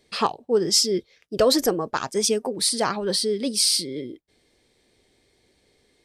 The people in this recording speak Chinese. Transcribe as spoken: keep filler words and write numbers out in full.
好，或者是你都是怎么把这些故事啊，或者是历史